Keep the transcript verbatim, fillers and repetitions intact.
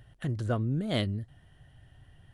and the men